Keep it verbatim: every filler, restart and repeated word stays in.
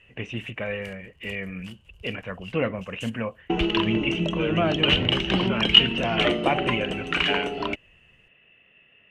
específica de, eh, en nuestra cultura, como por ejemplo el veinticinco de mayo es una fecha patria de nuestra